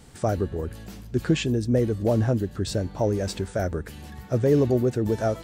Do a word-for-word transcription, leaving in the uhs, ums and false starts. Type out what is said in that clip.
Fiberboard. The cushion is made of one hundred percent polyester fabric. Available with or without